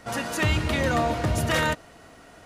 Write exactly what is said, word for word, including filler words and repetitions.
to take it all. Stand